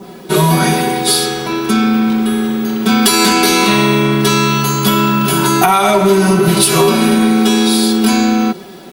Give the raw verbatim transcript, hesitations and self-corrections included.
I will rejoice.